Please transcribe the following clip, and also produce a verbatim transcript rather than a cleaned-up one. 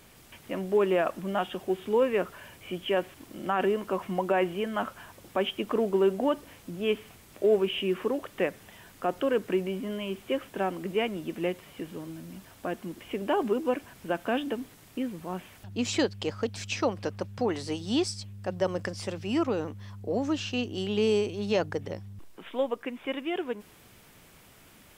Тем более в наших условиях сейчас на рынках, в магазинах почти круглый год есть овощи и фрукты, которые привезены из тех стран, где они являются сезонными. Поэтому всегда выбор за каждым из вас. И все-таки хоть в чем-то-то польза есть, когда мы консервируем овощи или ягоды? Слово «консервирование»